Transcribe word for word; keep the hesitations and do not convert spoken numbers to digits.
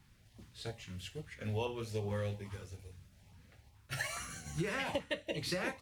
section of Scripture. And what was the world because of it? Yeah, exactly.